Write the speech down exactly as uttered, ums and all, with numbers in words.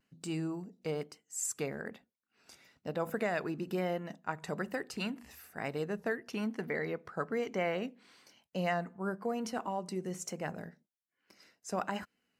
Do it scared. Now, don't forget, we begin October thirteenth, Friday the thirteenth, a very appropriate day, and we're going to all do this together. So I